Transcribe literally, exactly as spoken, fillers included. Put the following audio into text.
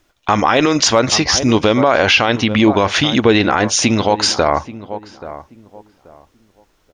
Am einundzwanzigsten November erscheint die Biografie über den einstigen Rockstar.